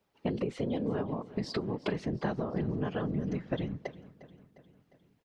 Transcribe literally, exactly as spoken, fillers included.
El diseño nuevo estuvo presentado en una reunión diferente.